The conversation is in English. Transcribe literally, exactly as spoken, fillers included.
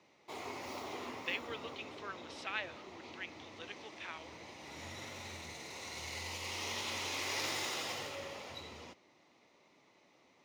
They were looking for a Messiah who would bring political power,